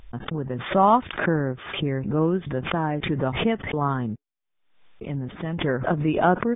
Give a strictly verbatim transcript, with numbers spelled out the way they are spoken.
With the soft curves, here goes the thigh to the hip line. In the center of the upper